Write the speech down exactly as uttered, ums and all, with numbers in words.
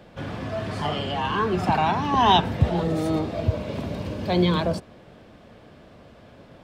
Sayang, sarap ng kanyang arroz.